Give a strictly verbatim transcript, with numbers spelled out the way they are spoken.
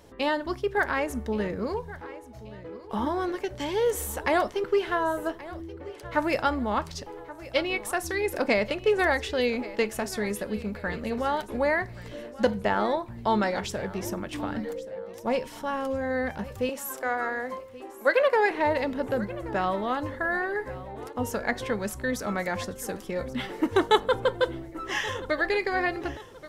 And we'll keep her eyes blue. Oh, and look at this. I don't think we have, have we unlocked any accessories? Okay, I think these are actually the accessories that we can currently wear. The bell, oh my gosh, that would be so much fun. White flower, a face scar. We're gonna go ahead and put the bell on her. Also extra whiskers, oh my gosh, that's so cute. But we're gonna go ahead and put